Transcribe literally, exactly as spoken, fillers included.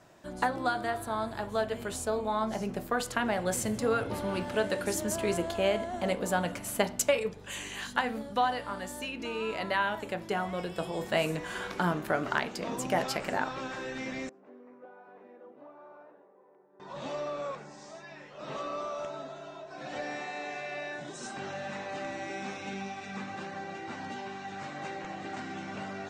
I love that song. I've loved it for so long. I think the first time I listened to it was when we put up the Christmas tree as a kid, and it was on a cassette tape. I've bought it on a C D, and now I think I've downloaded the whole thing um, from iTunes. You gotta check it out.